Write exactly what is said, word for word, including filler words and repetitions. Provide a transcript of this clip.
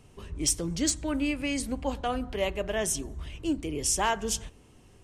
estão disponíveis no portal Emprega Brasil. Interessados